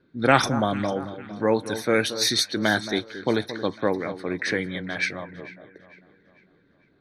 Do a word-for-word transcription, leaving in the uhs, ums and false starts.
Drahomanov wrote the first systematic political program for the Ukrainian national movement.